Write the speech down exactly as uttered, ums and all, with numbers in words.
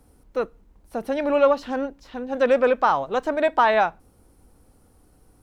แต่แต่ฉันยังไม่รู้เลยว่าฉันฉันฉันจะได้ไปหรือเปล่าแล้วฉันไม่ได้ไปอ่ะ